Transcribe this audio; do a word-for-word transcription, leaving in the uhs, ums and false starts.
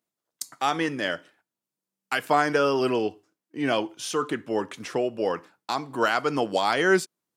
I'm in there. I find a little, you know, circuit board, control board. I'm grabbing the wires.